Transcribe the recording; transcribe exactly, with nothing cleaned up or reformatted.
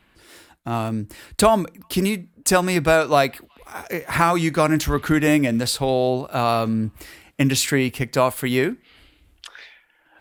Um, Tom, can you tell me about like how you got into recruiting and this whole um, industry kicked off for you?